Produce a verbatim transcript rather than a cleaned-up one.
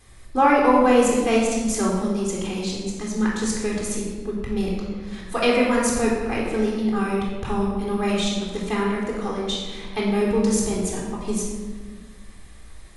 Laurie always effaced himself on these occasions as much as courtesy would permit, for everyone spoke gratefully in ode, poem and oration of the founder of the college and noble dispenser of his